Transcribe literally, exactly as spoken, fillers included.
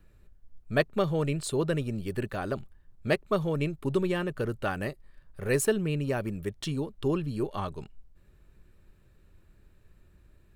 மெக்மஹோனின் சோதனையின் எதிர்காலம் மெக்மஹோனின் புதுமையான கருத்தான ரெஸல்மேனியாவின் வெற்றியோ தோல்வியோ ஆகும்.